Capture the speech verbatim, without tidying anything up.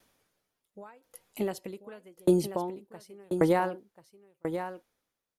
White en las películas de James Bond, Casino Royale, Casino Royale.